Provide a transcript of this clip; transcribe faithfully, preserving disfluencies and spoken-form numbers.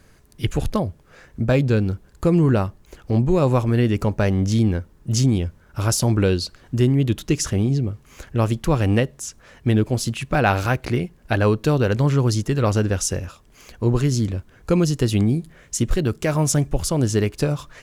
Et pourtant, Biden, comme Lula, ont beau avoir mené des campagnes dignes, dignes, rassembleuses, dénuées de tout extrémisme, leur victoire est nette, mais ne constitue pas la raclée à la hauteur de la dangerosité de leurs adversaires. Au Brésil, comme aux États-Unis, c'est près de quarante-cinq pour cent des électeurs